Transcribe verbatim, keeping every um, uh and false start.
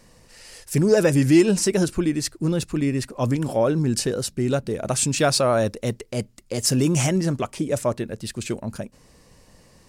finde ud af, hvad vi vil, sikkerhedspolitisk, udenrigspolitisk, og hvilken rolle militæret spiller der. Og der synes jeg så, at, at, at, at så længe han ligesom blokerer for den her diskussion omkring